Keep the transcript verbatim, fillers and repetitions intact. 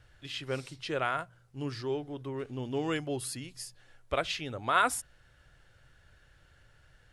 eles tiveram que tirar no jogo, do, no, no Rainbow Six, pra China. Mas